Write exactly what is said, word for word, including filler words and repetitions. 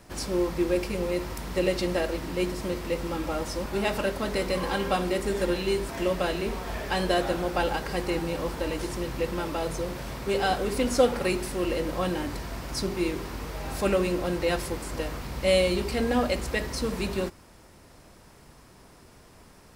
To be working with the legendary Ladysmith Black Mambazo. We have recorded an album that is released globally under the Mobile Academy of the Ladysmith Black Mambazo. We, are, we feel so grateful and honored to be following on their footsteps. Uh, you can now expect two videos.